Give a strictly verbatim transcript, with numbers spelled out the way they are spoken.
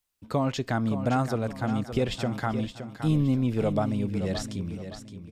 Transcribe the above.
kolczykami, bransoletkami, pierścionkami i innymi wyrobami jubilerskimi.